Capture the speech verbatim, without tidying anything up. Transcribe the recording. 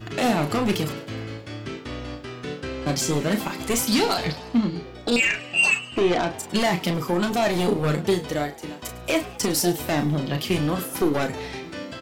ögon, vilken arbetsgivare faktiskt gör. Mm. Det är att Läkarmissionen varje år bidrar till att ettusen femhundra kvinnor får